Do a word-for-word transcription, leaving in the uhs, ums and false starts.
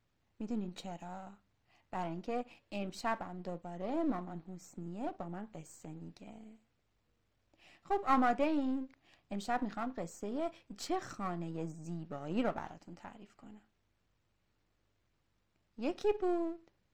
میدونین چرا؟ برای اینکه امشبم دوباره مامان حسنیه با من قصه میگه. خب آماده این؟ امشب میخوام قصه چه خانه زیبایی رو براتون تعریف کنم. یکی بود